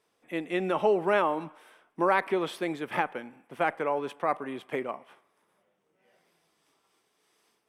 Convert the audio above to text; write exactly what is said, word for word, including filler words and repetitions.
In, in the whole realm, miraculous things have happened. The fact that all this property is paid off.